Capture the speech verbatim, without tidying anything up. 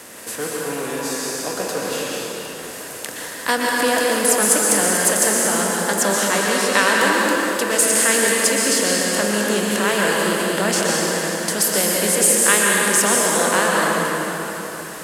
Am vierundzwanzigsten September, also Heiligabend, gibt es keine typische Familienfeier wie in Deutschland. Trotzdem ist es ein besonderer Abend.